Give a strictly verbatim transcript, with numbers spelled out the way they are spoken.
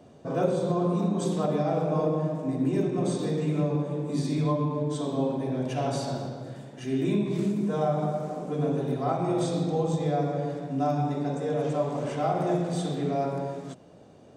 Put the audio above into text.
Da smo i ustvarjalno, nemirno sledilo izzivom sodobnega časa. Želim, da v nadaljevanju simpozija na nekatera ta vprašanja, ki so bila